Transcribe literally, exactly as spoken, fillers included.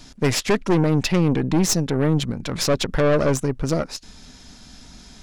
They strictly maintained a decent arrangement of such apparel as they possessed.